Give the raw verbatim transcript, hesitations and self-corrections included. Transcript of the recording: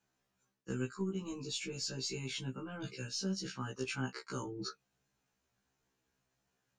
The Recording Industry Association of America certified the track gold.